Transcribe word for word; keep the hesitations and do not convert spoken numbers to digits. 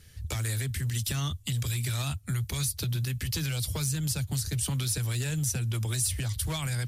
Par les Républicains, il briguera le poste de député de la troisième circonscription de Sévrienne, celle de Bressuire-Thouars. Les